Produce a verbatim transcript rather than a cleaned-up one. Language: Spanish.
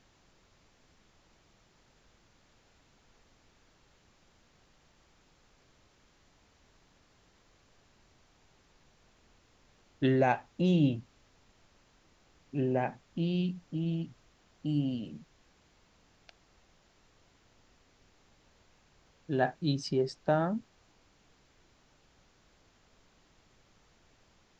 La I, la I, I, I. La I sí está.